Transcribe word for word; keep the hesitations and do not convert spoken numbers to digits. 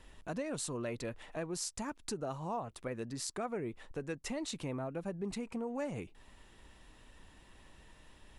A day or so later, I was stabbed to the heart by the discovery that the tent she came out of had been taken away.